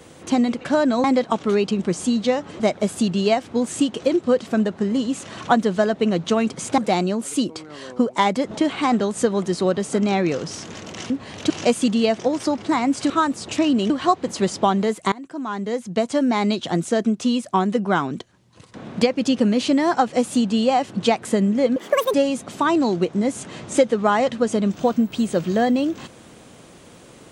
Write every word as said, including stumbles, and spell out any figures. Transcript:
Lieutenant Colonel standard operating procedure that S C D F will seek input from the police on developing a joint stand. Daniel Seat, who added to handle civil disorder scenarios. S C D F also plans to enhance training to help its responders and commanders better manage uncertainties on the ground. Deputy Commissioner of S C D F, Jackson Lim, today's final witness, said the riot was an important piece of learning